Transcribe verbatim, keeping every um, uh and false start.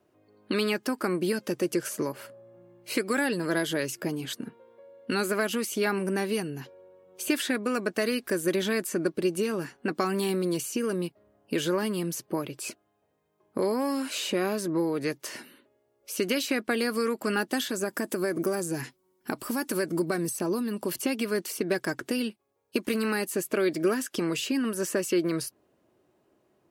Меня током бьет от этих слов. Фигурально выражаясь, конечно. Но завожусь я мгновенно. Севшая была батарейка заряжается до предела, наполняя меня силами и желанием спорить. «О, сейчас будет». Сидящая по левую руку Наташа закатывает глаза, обхватывает губами соломинку, втягивает в себя коктейль и принимается строить глазки мужчинам за соседним столом.